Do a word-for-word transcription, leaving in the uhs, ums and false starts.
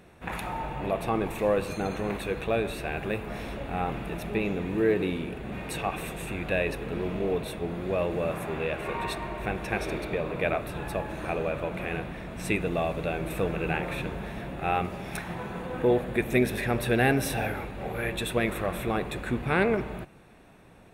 Well, our time in Flores is now drawing to a close, sadly. Um, it's been a really tough few days, but the rewards were well worth all the effort. Just fantastic to be able to get up to the top of Kilauea volcano, see the lava dome, film it in action. Um, all good things have come to an end, so we're just waiting for our flight to Kupang.